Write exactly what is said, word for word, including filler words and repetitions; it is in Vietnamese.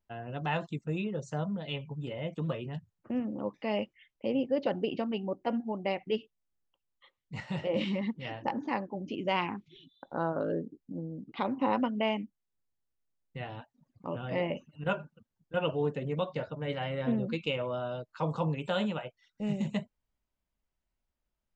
à, nó báo chi phí rồi sớm nữa em cũng dễ chuẩn bị nữa. Ừ, ok. Thế thì cứ chuẩn bị cho mình một tâm hồn đẹp đi để Dạ. sẵn sàng cùng chị già ờ, ừ, khám phá Măng Đen. Dạ Ok. rồi, rất rất là vui, tự nhiên bất chợt hôm nay lại Ừ, à, được cái kèo, à, không không nghĩ tới như vậy. ừ.